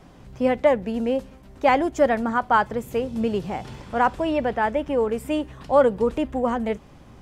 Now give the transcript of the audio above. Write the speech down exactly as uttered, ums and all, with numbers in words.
Theatre B में कैलूचरण महापात्र से मिली है। और आपको ये बता दें कि ओडिसी और गोटीपुआ नृत्य